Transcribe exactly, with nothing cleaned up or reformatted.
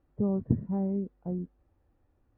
told her I